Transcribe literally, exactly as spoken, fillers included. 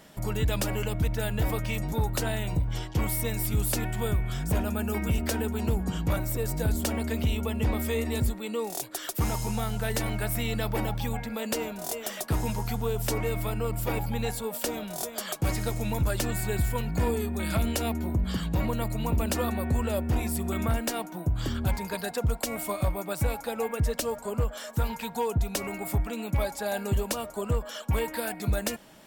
Kulida madolo pita, never keep on crying. True sense you sit well. Salamano we kale we know. Ancestors wanna kangi when them failures we know. Funa kumanga yanga zina wanna beauty my name. Kakumbukiwe forever, not five minutes of fame. Machika kumamba useless phone call we hang up. Mamona kumamba drama kula please we man up. Atingata chape kufa ababazaka loba chachokolo. Thank you God mulungu for bringing pacha no yo makolo. Wake up the money.